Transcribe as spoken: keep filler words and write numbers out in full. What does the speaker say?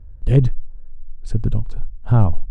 "Dead?" said the doctor. "How?"